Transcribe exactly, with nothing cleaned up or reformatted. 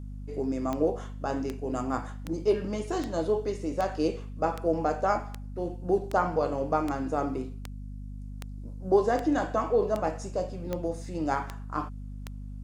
komemango bande konanga ni el message nazo pesa ezake ba combattant to botambo na obanga nzambe bozaki na temps o nzamba tika ki bino bofinga